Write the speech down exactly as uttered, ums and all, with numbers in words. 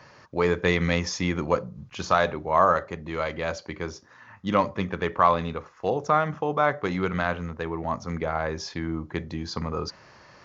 way that they may see that what Josiah DeGuara could do, I guess, because you don't think that they probably need a full-time fullback, but you would imagine that they would want some guys who could do some of those